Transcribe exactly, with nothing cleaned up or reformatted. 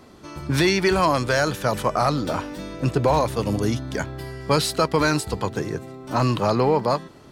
Vi vill ha en välfärd för alla, inte bara för de rika. Rösta på Vänsterpartiet. Andra lovar.